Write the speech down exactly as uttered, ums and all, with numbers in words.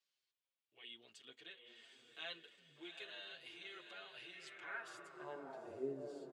way you want to look at it, and we're gonna hear about his past and his